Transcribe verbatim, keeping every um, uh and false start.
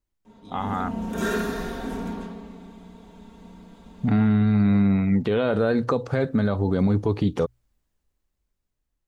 Ajá. Mm, yo la verdad el Cuphead me lo jugué muy poquito.